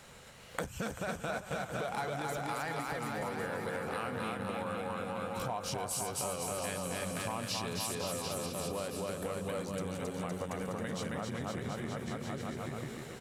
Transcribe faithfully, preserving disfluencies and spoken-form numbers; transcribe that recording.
But I'm, just, I'm, I'm more aware of it. I'm more cautious of and, and conscious of what, what, what, what is doing with my fucking information.